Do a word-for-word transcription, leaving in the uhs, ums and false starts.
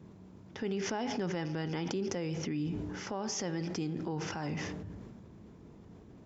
twenty-fifth November nineteen thirty-three, four seventeen oh five.